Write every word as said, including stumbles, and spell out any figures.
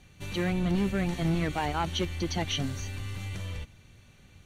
during maneuvering and nearby object detections.